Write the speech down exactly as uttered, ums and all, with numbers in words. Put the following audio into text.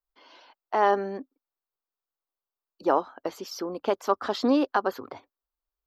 Ähm, ja, es ist sonnig. Es hat zwar keinen Schnee, aber Sonne.